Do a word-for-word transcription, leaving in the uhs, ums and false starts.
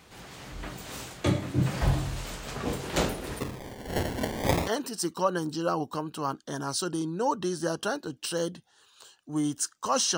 Entity called Nigeria will come to an end, and so they know this. They are trying to tread with caution.